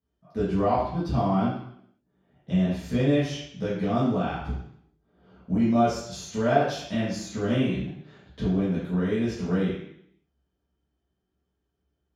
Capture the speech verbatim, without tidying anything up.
the dropped baton and finish the gun lap. We must stretch and strain to win the greatest rate.